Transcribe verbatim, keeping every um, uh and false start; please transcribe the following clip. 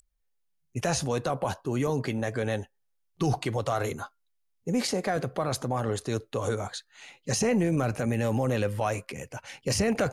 niin tässä voi tapahtua jonkinnäköinen tuhkimotarina. Niin miksi ei käytä parasta mahdollista juttua hyväksi? Ja sen ymmärtäminen on monelle vaikeaa. Ja sen takia